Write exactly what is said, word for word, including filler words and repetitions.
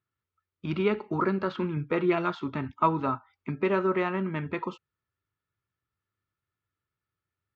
Hiriek hurrentasun inperiala zuten, hau da, enperadorearen menpeko zuten.